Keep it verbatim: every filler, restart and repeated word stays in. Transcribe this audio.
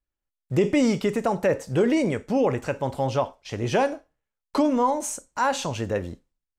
Des pays qui étaient en tête de ligne pour les traitements transgenres chez les jeunes commencent à changer d'avis.